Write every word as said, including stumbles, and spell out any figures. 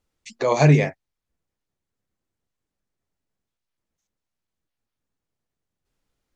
جوهري يعني.